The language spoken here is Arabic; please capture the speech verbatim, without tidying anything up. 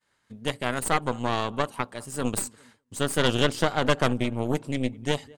الضحك يعني، انا صعب ما بضحك اساسا، بس مسلسل اشغال شقة ده كان بيموتني من الضحك.